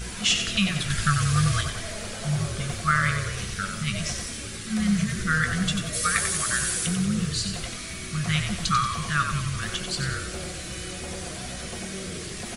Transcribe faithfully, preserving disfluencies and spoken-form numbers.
He shook hands with her warmly, looked inquiringly at her face, and then drew her into a quiet corner in a window seat where they could talk without being much observed.